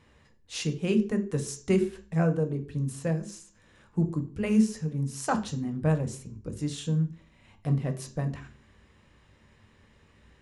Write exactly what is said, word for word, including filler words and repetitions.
She hated the stiff elderly princess who could place her in such an embarrassing position and had spent